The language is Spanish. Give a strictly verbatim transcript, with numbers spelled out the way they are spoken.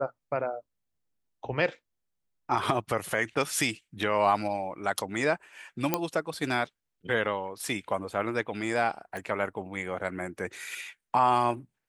para, para comer. Ajá, perfecto. Sí, yo amo la comida. No me gusta cocinar, pero sí, cuando se habla de comida hay que hablar conmigo realmente. Ah,